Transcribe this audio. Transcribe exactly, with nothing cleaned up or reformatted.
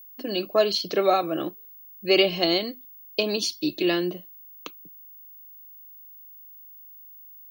nei quali si trovavano Verheyen e Miss Pigland.